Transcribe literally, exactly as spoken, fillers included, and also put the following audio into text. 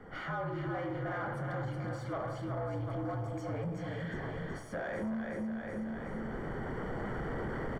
how you laid it out, sometimes you can slot a few more in if you wanted to. So, no, no, no.